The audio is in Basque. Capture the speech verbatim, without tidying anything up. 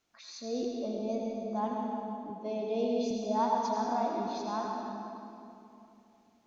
Sei eredutan bereiztea txarra izan